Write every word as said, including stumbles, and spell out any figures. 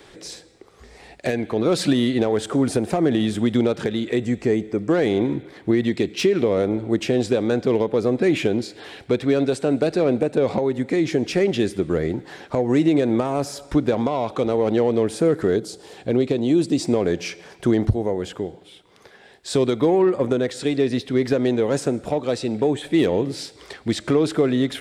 And conversely, in our schools and families, we do not really educate the brain. We educate children, we change their mental representations, but we understand better and better how education changes the brain, how reading and math put their mark on our neuronal circuits, and we can use this knowledge to improve our schools. So the goal of the next three days is to examine the recent progress in both fields with close colleagues